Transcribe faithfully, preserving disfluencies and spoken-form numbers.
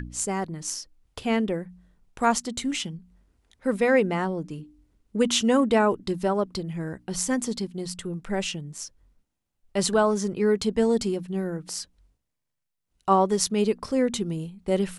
sadness, candor, prostitution, her very malady, which no doubt developed in her a sensitiveness to impressions, as well as an irritability of nerves. All this made it clear to me that if